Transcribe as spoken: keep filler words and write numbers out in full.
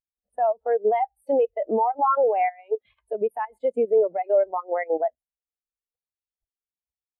So for lips, to make it more long wearing, so besides just using a regular long wearing lip